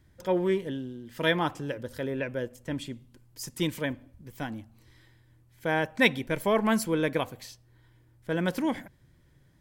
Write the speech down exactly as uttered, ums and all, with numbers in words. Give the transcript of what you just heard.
تقوي الفريمات اللعبة، تخلي اللعبة تمشي بستين فريم بالثانية، فتنقي performance ولا graphics. فلما تروح